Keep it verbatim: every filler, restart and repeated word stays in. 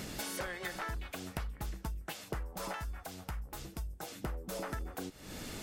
Sing it.